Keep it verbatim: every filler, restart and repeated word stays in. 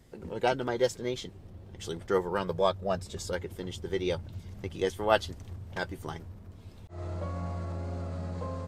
I got to my destination. Actually drove around the block once just so I could finish the video. Thank you guys for watching. Happy flying.